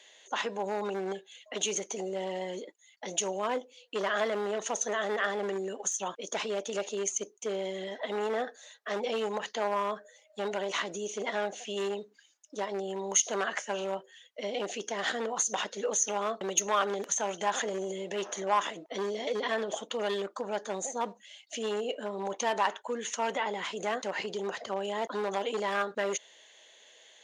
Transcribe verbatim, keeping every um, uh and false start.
صاحبه من أجهزة الجوال إلى عالم ينفصل عن عالم الأسرة. تحياتي لك يا ست أمينة. عن أي محتوى ينبغي الحديث الآن في يعني مجتمع أكثر انفتاحاً، وأصبحت الأسرة مجموعة من الأسر داخل البيت الواحد. الآن الخطورة الكبرى تنصب في متابعة كل فرد على حدة، توحيد المحتويات، النظر إلى ما